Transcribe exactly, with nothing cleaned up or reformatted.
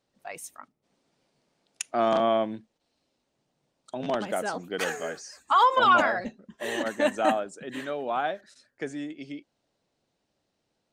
advice from? Um, Omar's Myself. got some good advice. Omar! Omar, Omar Gonzalez. And you know why? Because he, he